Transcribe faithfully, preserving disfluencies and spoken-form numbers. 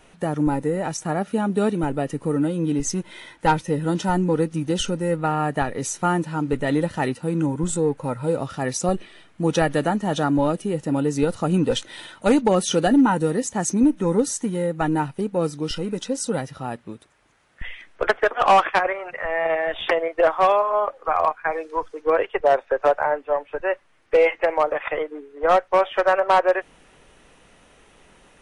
در اومده. از طرفی هم داریم البته کرونا انگلیسی در تهران چند مورد دیده شده و در اسفند هم به دلیل خریدهای نوروز و کارهای آخر سال مجددا تجمعاتی احتمال زیاد خواهیم داشت. آیا باز شدن مدارس تصمیم درستیه و نحوه بازگشایی به چه صورتی خواهد بود؟ به طبق آخرین شنیده ها و آخرین گفتگوهایی که در ستاد انجام شده به احتمال خیلی زیاد باز شدن مدارس